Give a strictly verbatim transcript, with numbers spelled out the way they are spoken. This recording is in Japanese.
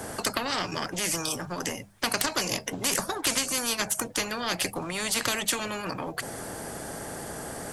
とかは、まあ、ディズニーの方で、なんか多分ね、本家ディズニーが作ってるのは結構ミュージカル調のものが多くて、